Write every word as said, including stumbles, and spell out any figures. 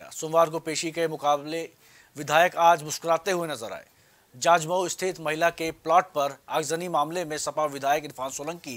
सोमवार को पेशी के मुकाबले विधायक आज मुस्कुराते हुए नजर आए। जाजमऊ स्थित महिला के प्लॉट पर आगजनी मामले में सपा विधायक इरफान सोलंकी